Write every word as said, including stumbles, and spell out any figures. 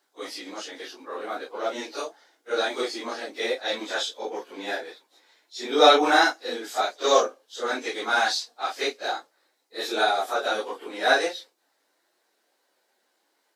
coincidimos en que es un problema de poblamiento, pero también coincidimos en que hay muchas oportunidades. Sin duda alguna, el factor solamente que más afecta es la falta de oportunidades.